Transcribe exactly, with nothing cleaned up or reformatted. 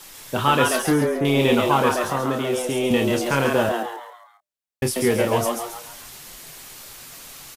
the hottest food scene and the hottest comedy scene and just kind of the atmosphere that also